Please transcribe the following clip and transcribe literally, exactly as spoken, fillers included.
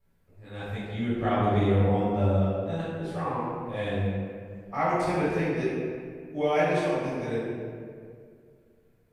And I think you would probably be on the, "Eh, it's wrong," and I would tend to think that well, I just don't think that it